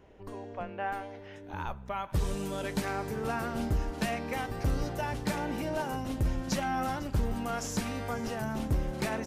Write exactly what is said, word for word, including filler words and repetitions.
ku pandang. Apapun mereka bilang, tekadku takkan hilang. Jalanku masih panjang.